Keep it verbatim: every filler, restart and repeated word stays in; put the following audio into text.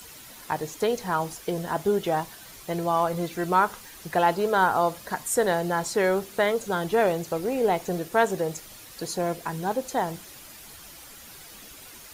at the State House in Abuja. Meanwhile, in his remark, Galadima of Katsina, Nasiru thanked Nigerians for re-electing the president to serve another term.